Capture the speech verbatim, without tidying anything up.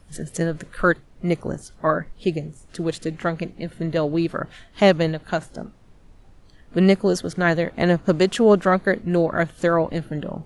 instead of the curt Nicholas or Higgins to which the drunken infidel Weaver had been accustomed. But Nicholas was neither an habitual drunkard nor a thorough infidel.